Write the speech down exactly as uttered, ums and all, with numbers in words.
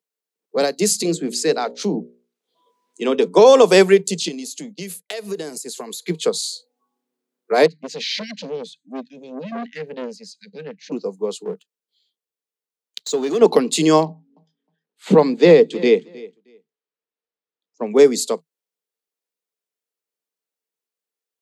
whether these things we've said are true. You know, the goal of every teaching is to give evidences from scriptures, right? It's a short verse with overwhelming evidences about the truth of God's word. So we're going to continue from there today, from where we stopped.